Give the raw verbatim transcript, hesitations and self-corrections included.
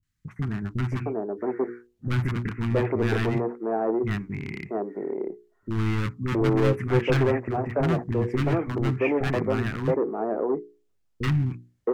يعني بنقل بنقل الناس ما عادي يعني وبس مع الشغل بالنسبة لي برضه مش فارق معايا قوي